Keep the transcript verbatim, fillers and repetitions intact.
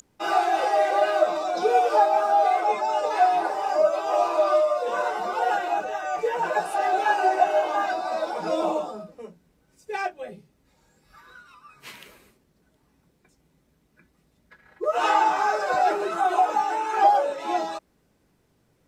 It's that way.